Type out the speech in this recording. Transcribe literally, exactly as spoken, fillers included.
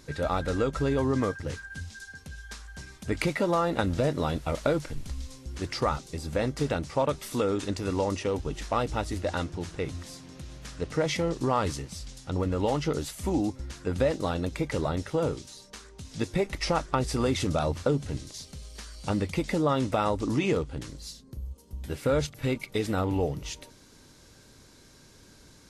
either locally or remotely. The kicker line and vent line are opened. The trap is vented and product flows into the launcher, which bypasses the ample pigs. The pressure rises, and when the launcher is full, the vent line and kicker line close. The pig trap isolation valve opens, and the kicker line valve reopens. The first pig is now launched.